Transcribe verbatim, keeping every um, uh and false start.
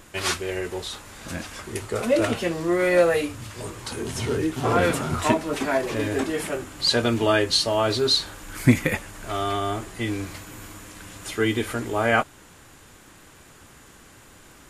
Many variables. Yeah. You've got. I think uh, you can really one, two, three, four, overcomplicate it with the different seven blade sizes. Yeah. Uh, in three different layouts.